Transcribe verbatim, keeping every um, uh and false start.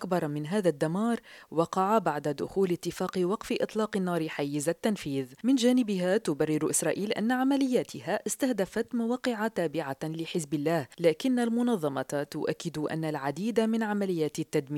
أكبر من هذا الدمار وقع بعد دخول اتفاق وقف إطلاق النار حيز التنفيذ. من جانبها تبرر إسرائيل أن عملياتها استهدفت مواقع تابعة لحزب الله، لكن المنظمة تؤكد أن العديد من عمليات التدمير